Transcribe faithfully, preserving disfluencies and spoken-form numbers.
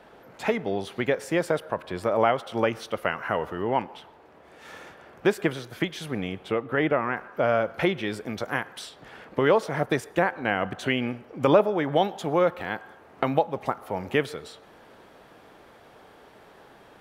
Tables, we get C S S properties that allow us to lay stuff out however we want. This gives us the features we need to upgrade our app, uh, pages into apps. But we also have this gap now between the level we want to work at and what the platform gives us.